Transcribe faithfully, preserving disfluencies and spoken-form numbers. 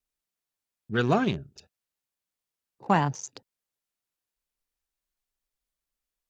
Reliant. Quest.